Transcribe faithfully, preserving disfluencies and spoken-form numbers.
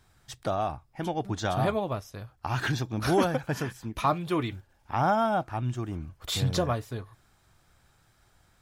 싶다. 해먹어 보자. 저 해먹어봤어요. 아 그러셨군요. 뭐 하셨습니까? 밤조림. 아 밤조림. 진짜 네. 맛있어요.